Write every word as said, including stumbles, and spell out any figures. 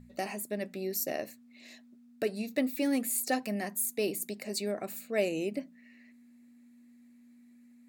that has been abusive, but you've been feeling stuck in that space because you're afraid